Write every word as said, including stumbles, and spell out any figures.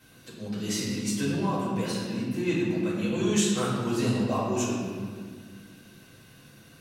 On dressait des listes noires de personnalités, de compagnies russes, imposées en embargo sur